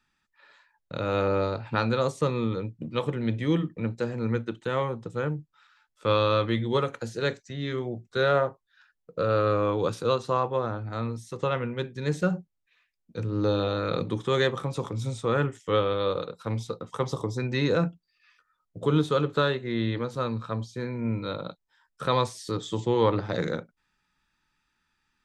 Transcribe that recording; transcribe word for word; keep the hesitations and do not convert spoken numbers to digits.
آه، احنا عندنا اصلا بناخد المديول ونمتحن الميد بتاعه، انت فاهم. فبيجيبوا لك اسئله كتير وبتاع، آه، واسئله صعبه. يعني انا لسه طالع من الميد نسا، ال- الدكتوره جايبه خمسة وخمسين سؤال في خمسة في خمسة وخمسين دقيقه، وكل سؤال بتاعي يجي مثلا خمسين، آه، خمس سطور ولا حاجه.